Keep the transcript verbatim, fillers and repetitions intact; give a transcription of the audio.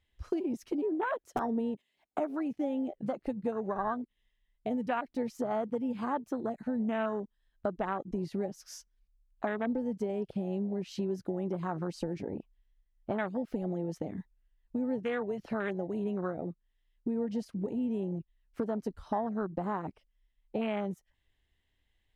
please, can you not tell me everything that could go wrong? And the doctor said that he had to let her know about these risks. I remember the day came where she was going to have her surgery, and our whole family was there. We were there with her in the waiting room. We were just waiting for them to call her back. And